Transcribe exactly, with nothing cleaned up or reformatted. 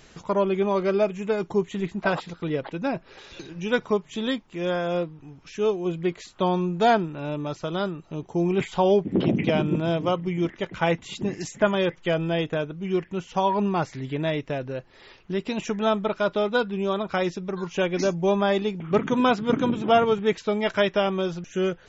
fuqaroligini olganlar juda ko'pchilikni tashkil qilyapti-da. Juda ko'pchilik shu O'zbekistondan masalan ko'ngli sovib ketganini va bu yurtga qaytishni istamayotganini aytadi, bu yurtni sog'inmasligini aytadi. Lekin shu bilan bir qatorda dunyoning qaysi bir burchagida bo'lmaylik, bir kun emas bir kun biz baribir O'zbekistonga qaytamiz. Shu